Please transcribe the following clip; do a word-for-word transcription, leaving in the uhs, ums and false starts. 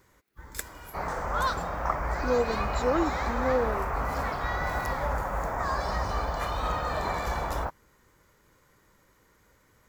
Слово Джой ноль.